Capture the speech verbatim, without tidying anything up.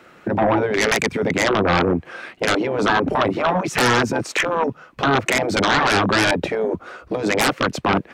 about whether he's going to make it through the game or not. And, you know, he was on point. He always has. It's two playoff games in a row now, granted two losing efforts, but